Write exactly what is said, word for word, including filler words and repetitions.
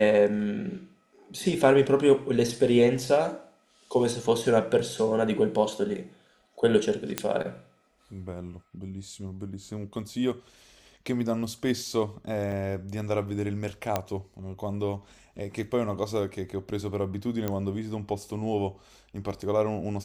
Ehm, sì, farmi proprio l'esperienza come se fossi una persona di quel posto lì. Quello cerco di fare. Bello, bellissimo, bellissimo. Un consiglio che mi danno spesso è di andare a vedere il mercato, eh, quando, eh, che poi è una cosa che, che ho preso per abitudine quando visito un posto nuovo, in particolare un- uno